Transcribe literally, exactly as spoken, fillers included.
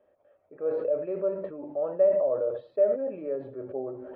It was available through online orders several years before